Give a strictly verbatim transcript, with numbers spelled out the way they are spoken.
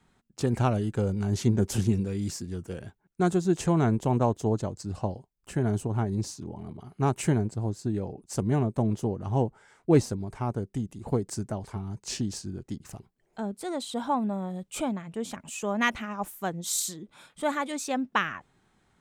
践踏了一个男性的尊严的意思，就对了。那就是秋男撞到左脚之后，雀男说他已经死亡了嘛？那雀男之后是有什么样的动作？然后为什么他的弟弟会知道他弃尸的地方？呃，这个时候呢，雀男就想说，那他要分尸，所以他就先把